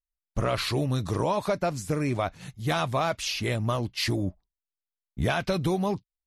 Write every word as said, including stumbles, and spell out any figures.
Про шум и грохот от взрыва я вообще молчу. Я-то думал,